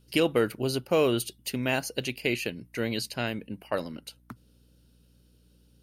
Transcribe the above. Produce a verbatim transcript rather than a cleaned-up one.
Gilbert was opposed to mass education during his time in Parliament.